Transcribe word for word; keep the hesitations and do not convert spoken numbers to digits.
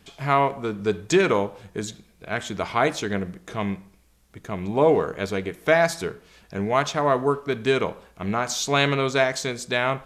how the, the diddle is, actually the heights are going to become, become lower as I get faster. And watch how I work the diddle. I'm not slamming those accents down.